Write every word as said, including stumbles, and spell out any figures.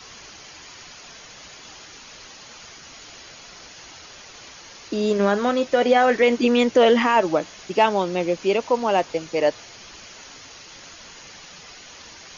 Y no han monitoreado el rendimiento del hardware. Digamos, me refiero como a la temperatura.